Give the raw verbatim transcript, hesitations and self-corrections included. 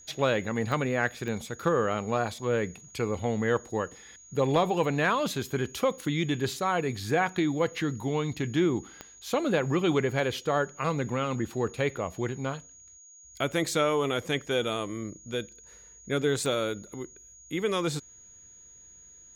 leg. I mean, how many accidents occur on last leg to the home airport? The level of analysis that it took for you to decide exactly what you're going to do, some of that really would have had to start on the ground before takeoff, would it not? I think so, and I think that um, that you know, there's a even though this is